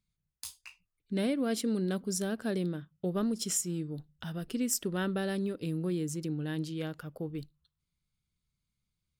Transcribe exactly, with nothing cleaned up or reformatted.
Naye lwaki mu nnaku za kalema oba mu kisiibo Abakristu bambala nnyo engoye eziri mu langi ya kakobe?